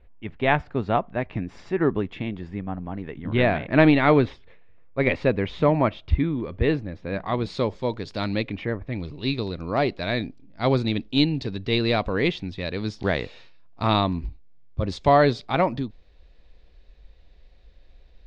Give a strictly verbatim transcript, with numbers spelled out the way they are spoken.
if gas goes up, that considerably changes the amount of money that you're yeah. going to make. Yeah, and I mean, I was, like I said, there's so much to a business that I was so focused on making sure everything was legal and right that I didn't, I wasn't even into the daily operations yet. It was right. Um, but as far as I don't do